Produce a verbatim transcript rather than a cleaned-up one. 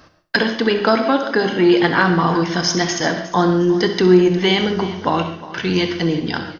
Rydw i'n gorfod gyrru yn aml wythnos nesaf, ond dydw i ddim yn gwybod pryd yn union.